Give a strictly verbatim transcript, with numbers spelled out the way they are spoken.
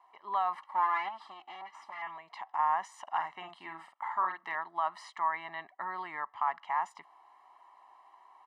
loved Corey. He is family to us. I think you've heard their love story in an earlier podcast. If